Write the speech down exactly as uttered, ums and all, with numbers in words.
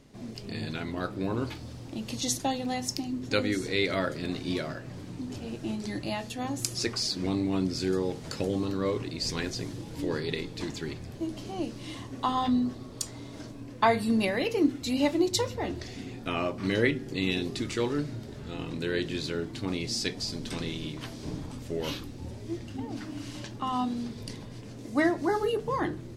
And I'm Mark Warner. And could you spell your last name, please? W A R N E R. Okay, and your address? six one one zero Coleman Road, East Lansing, four eight eight two three. Okay. Um, are you married, and do you have any children? Uh, married and two children. Um, their ages are twenty-six and twenty-four. Okay. Um, where where were you born?